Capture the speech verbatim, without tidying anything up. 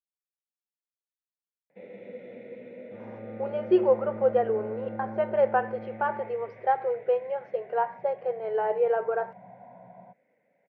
Un esiguo gruppo di alunni ha sempre partecipato e dimostrato impegno sia in classe che nella rielaborazione